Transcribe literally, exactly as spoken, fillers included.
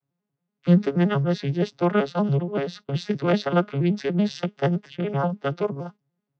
Juntament amb les illes Torres al nord-oest, constitueixen la província més septentrional de Torba.